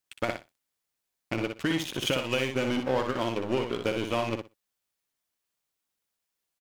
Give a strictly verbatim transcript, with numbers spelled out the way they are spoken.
fat. And the priest shall lay them in order on the wood that is on the